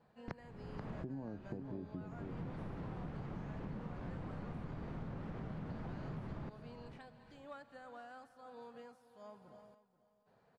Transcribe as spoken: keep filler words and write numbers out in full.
Similar strategies. وبالحق وتواصوا بالصبر